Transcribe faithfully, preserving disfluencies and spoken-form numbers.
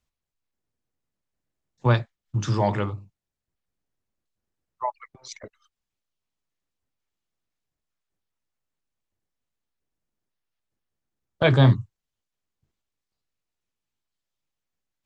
Ouais, ou toujours en club. Ouais, quand même.